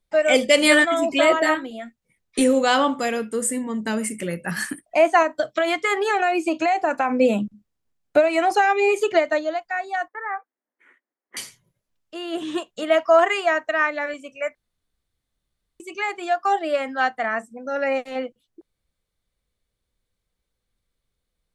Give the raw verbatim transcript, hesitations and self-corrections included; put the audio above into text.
pero Él tenía yo una no usaba la bicicleta mía. y jugaban, pero tú sin montar bicicleta. Exacto, pero yo tenía una bicicleta también. Pero yo no usaba mi bicicleta, yo le caía atrás y, y le corría atrás la bicicleta, bicicleta y yo corriendo atrás, haciéndole el,